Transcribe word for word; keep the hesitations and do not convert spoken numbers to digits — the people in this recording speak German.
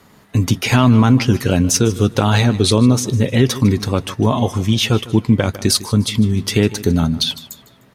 Die Kern-Mantel-Grenze wird daher besonders in der älteren Literatur auch Wiechert-Gutenberg-Diskontinuität genannt.